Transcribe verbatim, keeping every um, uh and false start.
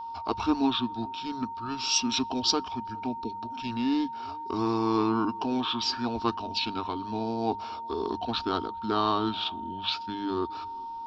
Après, moi, je bouquine plus, je consacre du temps pour bouquiner euh, quand je suis en vacances, généralement, euh, quand je vais à la plage ou je vais euh,